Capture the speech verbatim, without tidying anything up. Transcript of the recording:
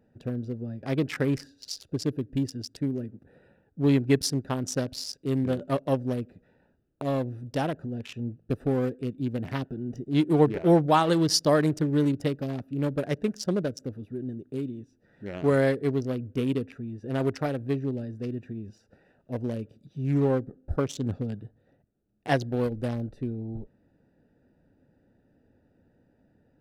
in terms of like I can trace specific pieces to like William Gibson concepts in the of, of like of data collection before it even happened, or yeah. or while it was starting to really take off, you know. But I think some of that stuff was written in the eighties, yeah. where it was like data trees, and I would try to visualize data trees of like your personhood as boiled down to